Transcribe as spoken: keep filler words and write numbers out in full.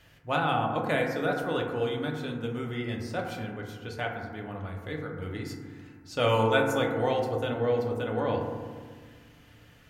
Wow. Okay, so that's really cool. You mentioned the movie Inception, which just happens to be one of my favorite movies. So that's like worlds within worlds within a world.